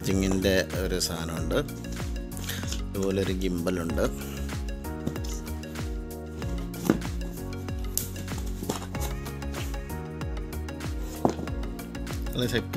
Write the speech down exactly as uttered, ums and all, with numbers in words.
ിൻ്റെ ഒരു സാധനമുണ്ട്. ഇതുപോലൊരു ഗിംബലുണ്ട്. നല്ല